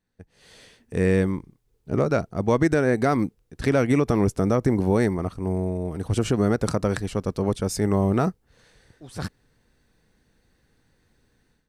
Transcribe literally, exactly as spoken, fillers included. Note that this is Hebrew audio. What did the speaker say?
אני לא יודע, אבו עביד גם התחיל להרגיל אותנו לסטנדרטים גבוהים, אנחנו, אני חושב שבאמת אחת הרכישות הטובות שעשינו העונה. הוא שחק...